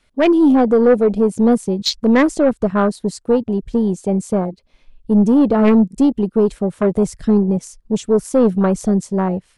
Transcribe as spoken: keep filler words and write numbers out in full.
When he had delivered his message, the master of the house was greatly pleased and said, "Indeed, I am deeply grateful for this kindness, which will save my son's life."